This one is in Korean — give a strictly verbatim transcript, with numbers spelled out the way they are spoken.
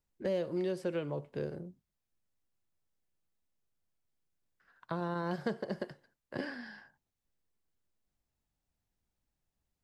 네, 음료수를 먹든. 아,